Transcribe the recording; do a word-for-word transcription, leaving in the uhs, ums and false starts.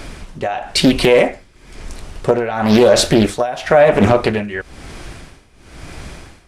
.tk, put it on a U S B flash drive and hook it into your